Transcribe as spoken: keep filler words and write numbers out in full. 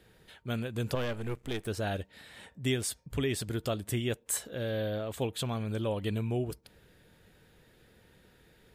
Men den tar även upp lite så här, dels polisbrutalitet, eh, folk som använder lagen emot